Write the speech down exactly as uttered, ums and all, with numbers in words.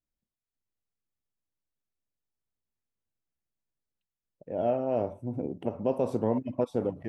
اه اتلخبطوا عشان هم خشبة.